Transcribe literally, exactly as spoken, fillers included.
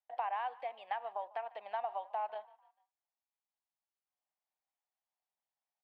Parado, terminava, voltava, terminava, voltada.